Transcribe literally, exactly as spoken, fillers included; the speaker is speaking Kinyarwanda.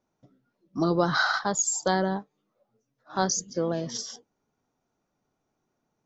Mu ba Hustler (Hustlers)